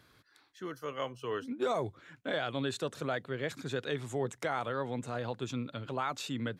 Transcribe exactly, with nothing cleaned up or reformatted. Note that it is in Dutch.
Sjoerd van Ramshorst. Nou, nou ja, dan is dat gelijk weer rechtgezet. Even voor het kader, want hij had dus een, een relatie met